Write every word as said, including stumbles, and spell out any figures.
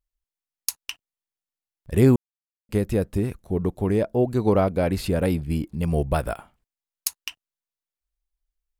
Riu kete ati kundu kuria ungigura ngari cia raithi ni Mombasa.